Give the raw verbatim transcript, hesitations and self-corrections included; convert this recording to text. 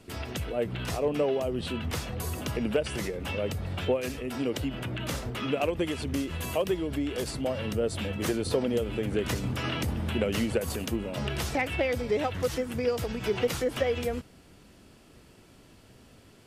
Like, I don't know why we should invest again. Like, well, and, and, you know, keep. I don't think it should be. I don't think it would be a smart investment because there's so many other things they can, you know, use that to improve on. Taxpayers need to help with this bill so we can fix this stadium.